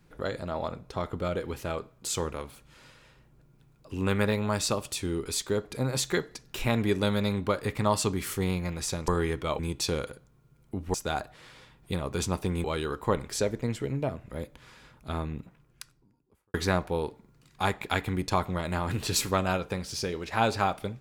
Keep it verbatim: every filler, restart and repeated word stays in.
right? And I want to talk about it without sort of limiting myself to a script. And a script can be limiting, but it can also be freeing in the sense worry about need to work that, you know, there's nothing you while you're recording because everything's written down, right? Um, for example, I, I can be talking right now and just run out of things to say, which has happened.